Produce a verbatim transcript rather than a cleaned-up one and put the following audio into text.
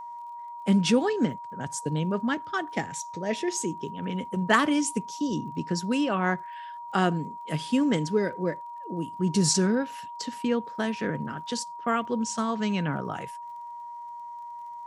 enjoyment. That's the name of my podcast, Pleasure Seeking. I mean, that is the key, because we are um, humans. We're, we're, we, we deserve to feel pleasure and not just problem solving in our life.